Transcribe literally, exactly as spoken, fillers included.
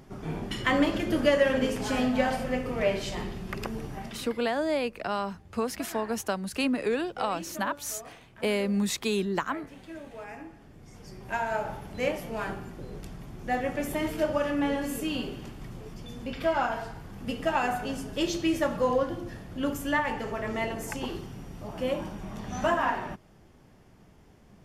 And make it together on this chain just for decoration. Chokoladeæg og påskefrokoster, måske med øl og snaps, øh, måske lam. Uh, this one that represents the watermelon seed, because because each piece of gold looks like the watermelon seed. Okay, but